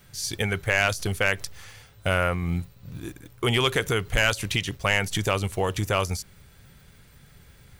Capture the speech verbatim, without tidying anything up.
in the past. In fact, um, when you look at the past strategic plans, two thousand four, two thousand six,